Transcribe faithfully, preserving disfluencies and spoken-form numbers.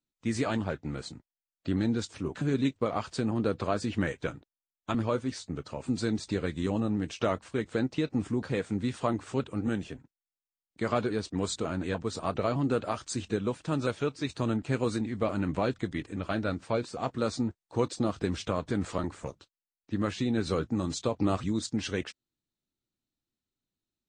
die sie einhalten müssen. Die Mindestflughöhe liegt bei achtzehnhundertdreißig Metern. Am häufigsten betroffen sind die Regionen mit stark frequentierten Flughäfen wie Frankfurt und München. Gerade erst musste ein Airbus A dreihundertachtzig der Lufthansa vierzig Tonnen Kerosin über einem Waldgebiet in Rheinland-Pfalz ablassen, kurz nach dem Start in Frankfurt. Die Maschine sollte nonstop nach Houston